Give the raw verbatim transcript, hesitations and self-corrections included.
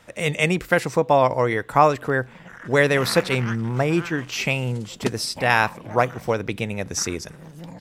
in any professional football or your college career where there was such a major change to the staff right before the beginning of the season?